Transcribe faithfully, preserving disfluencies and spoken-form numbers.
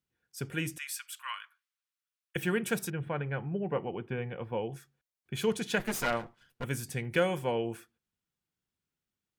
so please do subscribe. If you're interested in finding out more about what we're doing at Evolve, be sure to check us out by visiting go evolve